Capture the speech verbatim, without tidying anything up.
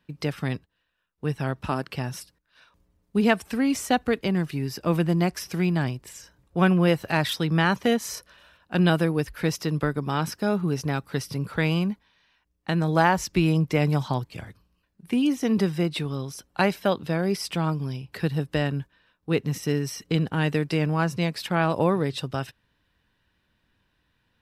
different with our podcast. We have three separate interviews over the next three nights. One with Ashley Mathis, another with Kristen Bergamasco, who is now Kristen Crane, and the last being Daniel Halkyard. These individuals, I felt very strongly, could have been witnesses in either Dan Wozniak's trial or Rachel Buff.